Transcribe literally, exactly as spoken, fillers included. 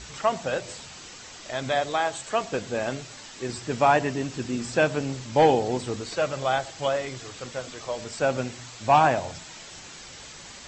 trumpets, and that last trumpet then is divided into these seven bowls, or the seven last plagues, or sometimes they're called the seven vials.